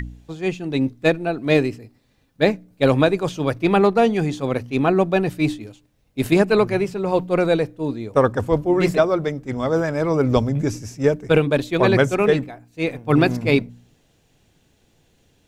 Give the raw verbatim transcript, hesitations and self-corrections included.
Association de Internal Medicine. ¿Ves? Que los médicos subestiman los daños y sobreestiman los beneficios. Y fíjate lo que dicen los autores del estudio. Pero que fue publicado Dice, el veintinueve de enero del dos mil diecisiete. Pero en versión electrónica, Medscape. Sí, por Medscape. Mm.